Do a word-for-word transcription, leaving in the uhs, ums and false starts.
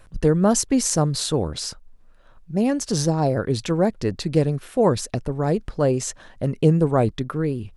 There must be some source. Man's desire is directed to getting force at the right place and in the right degree.